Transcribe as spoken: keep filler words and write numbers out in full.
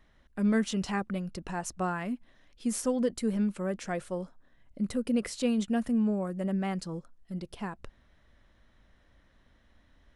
A merchant happening to pass by, he sold it to him for a trifle, and took in exchange nothing more than a mantle and a cap.